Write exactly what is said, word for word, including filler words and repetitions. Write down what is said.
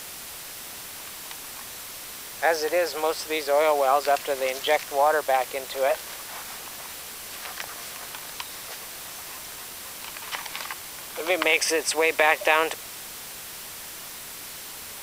As it is, most of these oil wells, after they inject water back into it, if it makes its way back down to